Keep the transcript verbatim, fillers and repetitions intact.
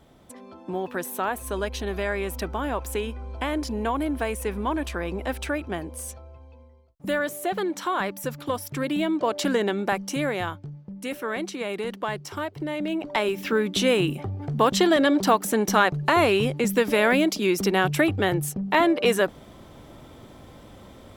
more precise selection of areas to biopsy, and non-invasive monitoring of treatments. There are seven types of Clostridium botulinum bacteria, differentiated by type naming A through G. Botulinum toxin type A is the variant used in our treatments and is a